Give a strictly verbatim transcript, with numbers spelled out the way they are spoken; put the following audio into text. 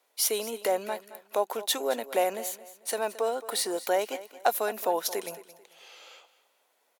Scene i Danmark, hvor kulturerne blandes, så man både kunne sidde og drikke og få en forestilling.